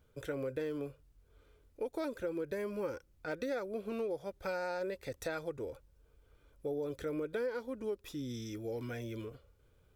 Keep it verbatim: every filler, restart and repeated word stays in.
nkramodan mu. Wokɔ nkramodan mu a ade a wohunu wɔ hɔ paa ne kɛtɛ ahodoɔ. Wɔwɔ nkramodan ahodoɔ pii wɔ ɔman yi mu.